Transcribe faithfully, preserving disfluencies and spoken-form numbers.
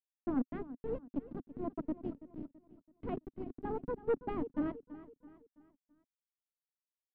ก่อนหน้าก็ยังติดขัดตัวปกติใครจะเป็นเราต้องพูดแบบนั้น